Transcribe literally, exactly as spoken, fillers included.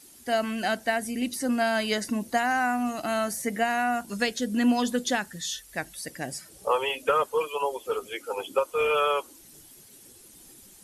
тази липса на яснота а, сега вече не можеш да чакаш, както се казва? Ами да, бързо много се развиха нещата.